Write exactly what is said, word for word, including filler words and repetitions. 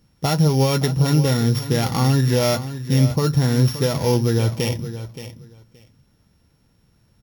but were dependent on the importance of the game.